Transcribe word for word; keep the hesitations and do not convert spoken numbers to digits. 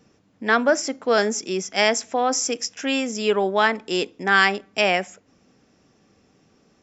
number sequence is S four six three zero one eight nine F